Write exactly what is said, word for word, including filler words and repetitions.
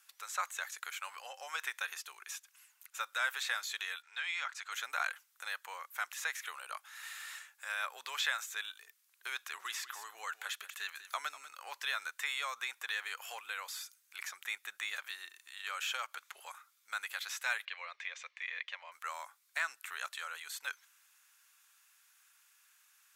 sats i aktiekursen om, om vi tittar historiskt. Så att därför känns ju det, nu är ju aktiekursen där, den är på femtiosex kronor idag. Eh, och då känns det ur ett risk-reward perspektiv, ja men återigen, T A, det är inte det vi håller oss, liksom, det är inte det vi gör köpet på, men det kanske stärker våran tes att det kan vara en bra entry att göra just nu.